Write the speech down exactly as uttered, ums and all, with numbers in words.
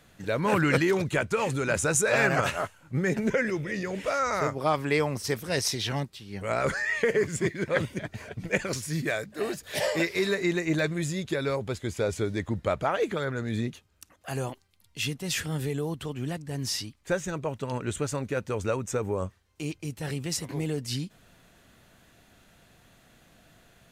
Évidemment, le Léon quatorze de la S A C E M. Mais ne l'oublions pas. Ce brave Léon, c'est vrai, c'est gentil. Hein. Ah ouais, c'est gentil. Merci à tous. Et, et, la, et, la, et la musique alors, parce que ça se découpe pas pareil quand même la musique. Alors, j'étais sur un vélo autour du lac d'Annecy. Ça c'est important, le soixante-quatorze, la Haute-Savoie. Et est arrivée cette mélodie.